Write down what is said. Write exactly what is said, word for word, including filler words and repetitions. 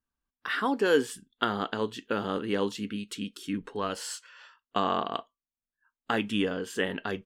how does uh, L G, uh, the L G B T Q plus uh, ideas and I-